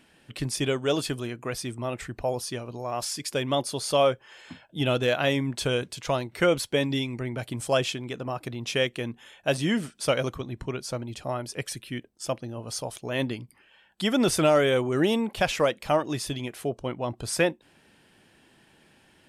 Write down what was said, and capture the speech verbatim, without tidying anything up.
consider relatively aggressive monetary policy over the last sixteen months or so. You know, they're aimed to to try and curb spending, bring back inflation, get the market in check, and as you've so eloquently put it so many times, execute something of a soft landing. Given the scenario we're in, cash rate currently sitting at four point one percent.